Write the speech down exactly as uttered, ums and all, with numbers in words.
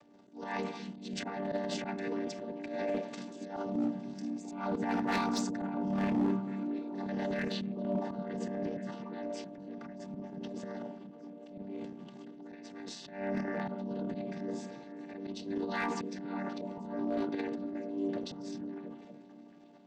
like you try to extrapolate it to a good, so how that graph's gonna like another cute little cards and it's gonna take the cards and managers out. Maybe there's my share out a little bit because I mentioned in the last time a little bit, but just